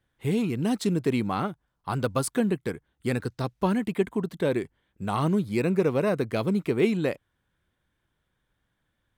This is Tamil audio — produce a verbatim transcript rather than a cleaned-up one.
ஹே, என்னாச்சுன்னு தெரியுமா? அந்த பஸ் கண்டக்டர் எனக்கு தப்பான டிக்கெட் குடுத்துட்டாரு, நானும் இறங்குற வரை அத கவனிக்கவே இல்ல.